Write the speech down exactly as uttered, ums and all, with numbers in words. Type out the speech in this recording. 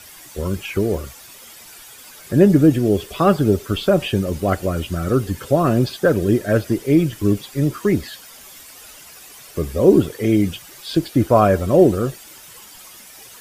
weren't sure. An individual's positive perception of Black Lives Matter declined steadily as the age groups increased. For those aged sixty-five and older,